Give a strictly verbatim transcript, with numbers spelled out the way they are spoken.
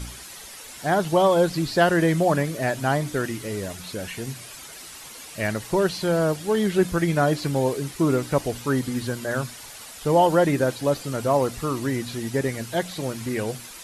as well as the Saturday morning at nine thirty a m session. And of course, uh, we're usually pretty nice, and we'll include a couple freebies in there. So already that's less than a dollar per read, so you're getting an excellent deal.